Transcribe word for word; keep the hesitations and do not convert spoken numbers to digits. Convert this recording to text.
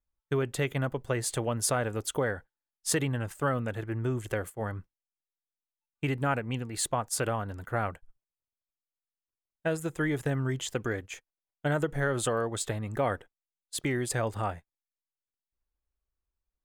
who had taken up a place to one side of the square, sitting in a throne that had been moved there for him. He did not immediately spot Sidon in the crowd. As the three of them reached the bridge, another pair of Zora was standing guard, spears held high.